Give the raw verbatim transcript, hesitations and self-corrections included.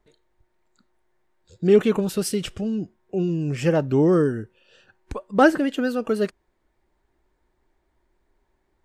meio que como se fosse tipo um, um gerador. Basicamente a mesma coisa que